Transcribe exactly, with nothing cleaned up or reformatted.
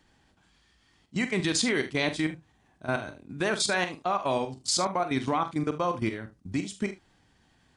You can just hear it, can't you? Uh, they're saying, uh-oh, somebody's rocking the boat here. These people